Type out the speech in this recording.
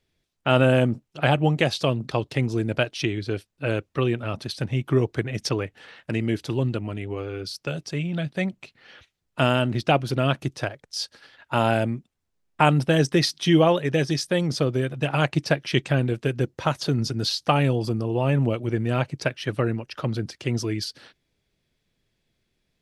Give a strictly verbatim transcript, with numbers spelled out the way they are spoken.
And um, I had one guest on called Kingsley Nabetchi, who's a, a brilliant artist, and he grew up in Italy, and he moved to London when he was thirteen, I think. And his dad was an architect. Um, and there's this duality, there's this thing. So the the architecture kind of, the, the patterns and the styles and the line work within the architecture very much comes into Kingsley's